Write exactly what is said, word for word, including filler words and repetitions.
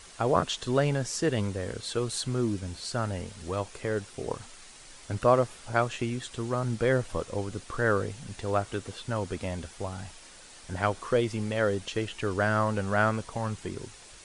I watched Lena sitting there so smooth and sunny, well cared for, and thought of how she used to run barefoot over the prairie until after the snow began to fly, and how Crazy Mary chased her round and round the cornfield,